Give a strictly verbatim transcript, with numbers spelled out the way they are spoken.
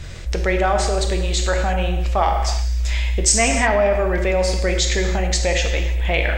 The breed also has been used for hunting fox. Its name, however, reveals the breed's true hunting specialty, hare.